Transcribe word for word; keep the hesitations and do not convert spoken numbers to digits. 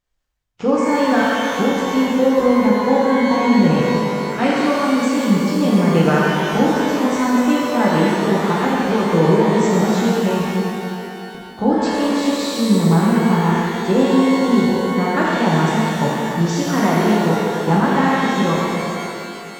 共催は高知県高等学校団体名。会場はにせんいちねんまでは高知地方産センターで一等はかり場とおよびその周辺。高知県出身の漫画家 ジェイエーイー 中平正彦、西原玲子、山田明宏。